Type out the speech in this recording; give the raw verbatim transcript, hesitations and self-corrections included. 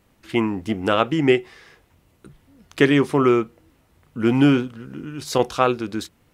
Fiqh d'Ibn Arabi, mais quel est au fond le, le nœud le central de, de